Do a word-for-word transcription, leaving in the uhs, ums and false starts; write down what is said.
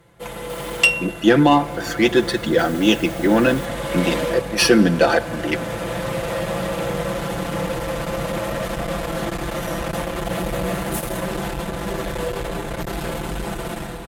In Birma befriedete die Armee Regionen, in denen ethnische Minderheiten leben.